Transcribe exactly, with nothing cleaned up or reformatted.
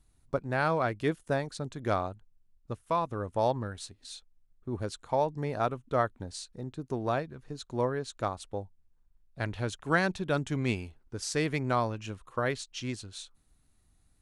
But now I give thanks unto God, the Father of all mercies, who has called me out of darkness into the light of his glorious gospel, and has granted unto me the saving knowledge of Christ Jesus.